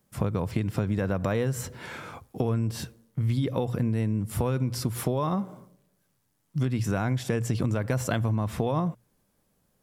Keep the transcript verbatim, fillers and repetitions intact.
Folge auf jeden Fall wieder dabei ist. Und wie auch in den Folgen zuvor, würde ich sagen, stellt sich unser Gast einfach mal vor.